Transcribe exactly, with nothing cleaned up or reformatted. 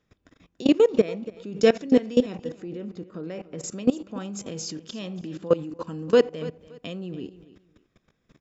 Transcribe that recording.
Even then, you definitely have the freedom to collect as many points as you can before you convert them anyway.